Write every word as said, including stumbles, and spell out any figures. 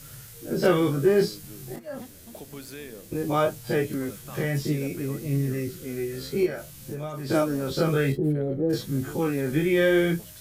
Let's have a look at this. There might take your fancy in, in these images here. There might be something of somebody sitting at a desk recording a video.